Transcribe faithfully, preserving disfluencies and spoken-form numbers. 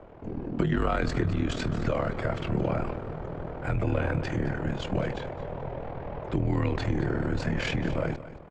But your eyes get used to the dark after a while, and the land here is white. The world here is a sheet of ice.